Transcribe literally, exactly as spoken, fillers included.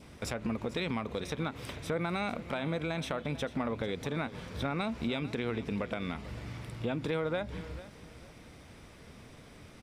Start ಮಾಡ್ಕೋತೀರಿ ಮಾಡ್ಕೋರಿ ಸರಿನಾ. So ನಾನು ಪ್ರೈಮರಿ ಲೈನ್ ಶಾರ್ಟಿಂಗ್ ಚೆಕ್ ಮಾಡ್ಬೇಕಾಗಿತ್ತು ಸರಿನಾ. ಸೊ ನಾನು ಎಮ್ ತ್ರೀ ಹೊಡಿತೀನಿ ಬಟನ್ನ, ಎಮ್ ತ್ರೀ ಹೊಡೆದೆ